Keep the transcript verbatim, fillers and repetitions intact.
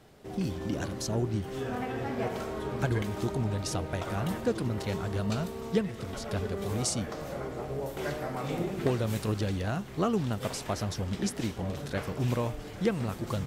di Arab Saudi. Aduan itu kemudian disampaikan ke Kementerian Agama yang diteruskan ke polisi. Polda Metro Jaya lalu menangkap sepasang suami istri pemilik travel umroh yang melakukan